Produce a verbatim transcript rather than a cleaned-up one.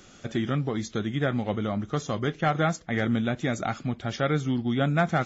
ایران با ایستادگی در مقابل آمریکا ثابت کرده است اگر ملتی از اخم و تشر زورگویان نترسد